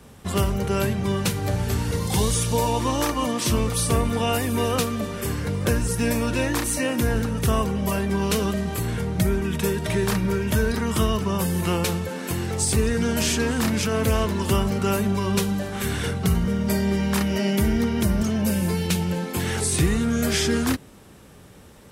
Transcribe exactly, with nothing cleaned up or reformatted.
Қандаймын, құс болып ұшып самғаймын, іздеуден сені талмаймын. Мүлт еткен мөлдір ғаламда сен үшін жаралғандаймын. Сен үшін